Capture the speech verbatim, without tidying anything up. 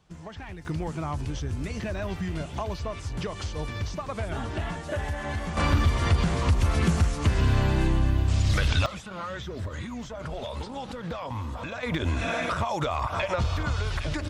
Waarschijnlijk morgenavond tussen negen en elf uur met alle stadsjocks op Stad F M. Met luisteraars over heel Zuid-Holland, Rotterdam, Leiden, Gouda en natuurlijk de